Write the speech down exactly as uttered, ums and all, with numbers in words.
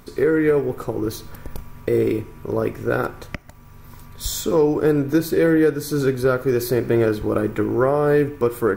area, we'll call this A like that. So in this area, this is exactly the same thing as what I derived, but for